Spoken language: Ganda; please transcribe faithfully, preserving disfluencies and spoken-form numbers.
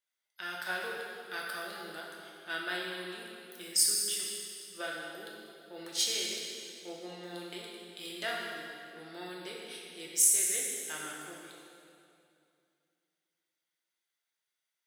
akalo, akawunga, amayooni, ensujju, balugu, omuceere, obummonde, endaggu, lumonde, ebisebe, amakubi.